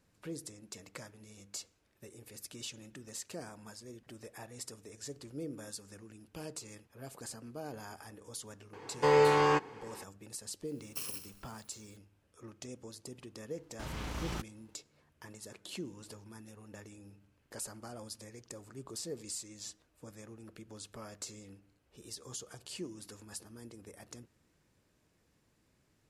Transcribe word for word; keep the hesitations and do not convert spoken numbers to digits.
President and Cabinet. The investigation into the scam has led to the arrest of the executive members of the ruling party, Raf Kasambala and Oswald Lutepo. Both have been suspended from the party. Lutepo was deputy director of recruitment and is accused of money laundering. Kasambala was director of legal services for the ruling People's Party. He is also accused of masterminding the attempt